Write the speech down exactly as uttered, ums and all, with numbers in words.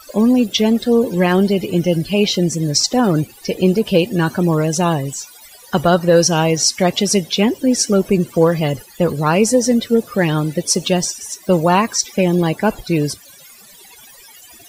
only gentle, rounded indentations in the stone to indicate Nakamura's eyes. Above those eyes stretches a gently sloping forehead that rises into a crown that suggests the waxed fan-like updos.